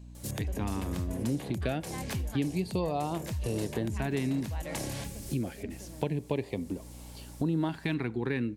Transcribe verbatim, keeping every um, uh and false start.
esta música y empiezo a eh, pensar en imágenes. Por, por ejemplo, una imagen recurrente